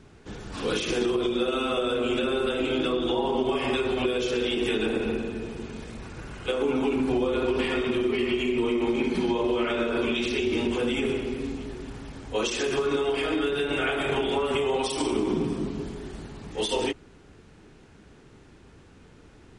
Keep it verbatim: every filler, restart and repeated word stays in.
وأشهد أن لا إله إلا الله وحده لا شريك له له الملك وله الحمد يحيي ويميت وهو على كل شيء قدير وأشهد أن محمدا عبد الله ورسوله وصفيه